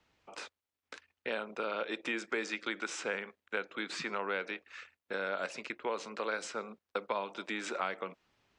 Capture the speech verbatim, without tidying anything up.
and uh, it is basically the same that we've seen already. Uh, I think it was on the lesson about this icon.